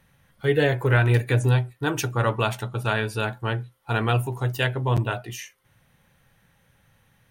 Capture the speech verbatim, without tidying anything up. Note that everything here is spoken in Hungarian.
Ha idejekorán érkeznek, nemcsak a rablást akadályozzák meg, hanem elfoghatják a bandát is.